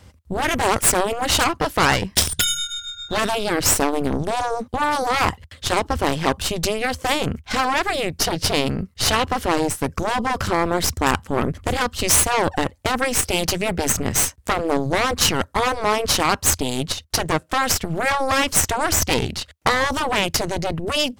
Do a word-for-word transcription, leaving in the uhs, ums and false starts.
What about selling with Shopify? Whether you're selling a little or a lot, Shopify helps you do your thing, however you're cha-ching. Shopify is the global commerce platform that helps you sell at every stage of your business, from the launch your online shop stage to the first real-life store stage, all the way to the did we